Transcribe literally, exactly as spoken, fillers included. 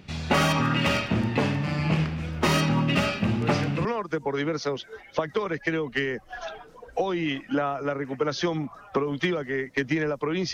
El centro norte, por diversos factores, creo que hoy la, la recuperación productiva que, que tiene la provincia